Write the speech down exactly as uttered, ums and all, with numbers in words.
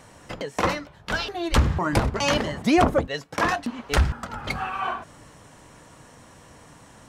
is Sam. I need it for a brave deal for this project.